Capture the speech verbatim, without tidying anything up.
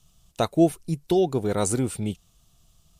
Таков итоговый разрыв мечты.